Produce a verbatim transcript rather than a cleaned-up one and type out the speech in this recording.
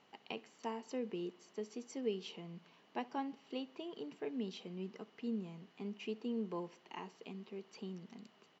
exacerbates the situation by conflating information with opinion and treating both as entertainment.